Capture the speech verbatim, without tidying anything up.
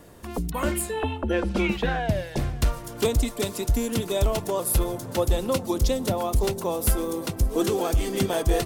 Let's go check. twenty twenty-three they rob us so, but they no go change our focus so. Oluwa give me my bed.